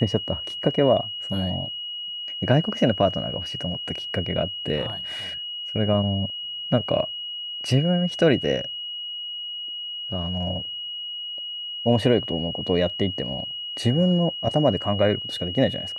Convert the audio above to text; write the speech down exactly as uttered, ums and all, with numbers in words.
でちょっときっかけは、そはい。の、外国人のパートナーが欲しいと思ったきっかけがあって、はい。はい。それが、あの、なんか、自分一人で、あの、面白いと思うことをやっていっても、自分の頭で考えることしかできないじゃないですか。